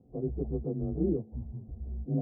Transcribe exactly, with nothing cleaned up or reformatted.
Parece flotando en el río.